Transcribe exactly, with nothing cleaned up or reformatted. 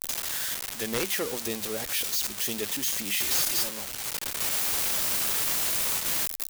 The nature of the interactions between the two species is unknown.